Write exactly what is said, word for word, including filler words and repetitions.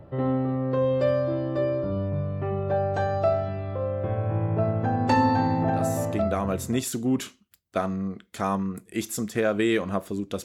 Das ging damals nicht so gut. Dann kam ich zum T H W und habe versucht, das